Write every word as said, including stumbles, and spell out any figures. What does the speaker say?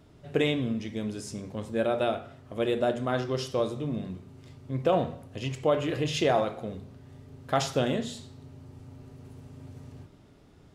premium, digamos assim, considerada a variedade mais gostosa do mundo. Então, a gente pode recheá-la com castanhas,